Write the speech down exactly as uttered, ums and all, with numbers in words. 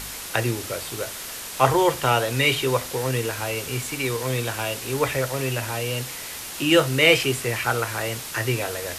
adigu ka suga aroortaada meeshii wax ku cuni lahaayeen iyo sidii u cuni lahaayeen iyo waxay cuni lahaayeen iyo meeshii seexan lahaayeen adiga laga